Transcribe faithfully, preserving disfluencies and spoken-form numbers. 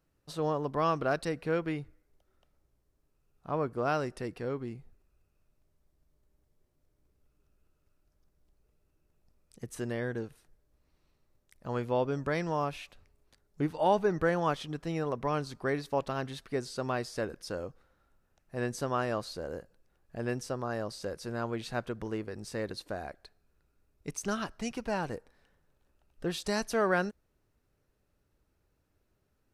I also want LeBron, but I'd take Kobe. I would gladly take Kobe. It's the narrative. And we've all been brainwashed. We've all been brainwashed into thinking that LeBron is the greatest of all time just because somebody said it so. And then somebody else said it. And then somebody else said it. So now we just have to believe it and say it as fact. It's not. Think about it. Their stats are around...